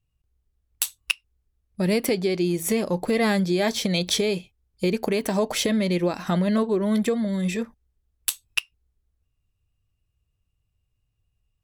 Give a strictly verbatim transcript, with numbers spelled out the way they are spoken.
Oreetegeriize oku erangi ya kinekye erikureetaho okushemererwa hamwe n'oburungi omu nju?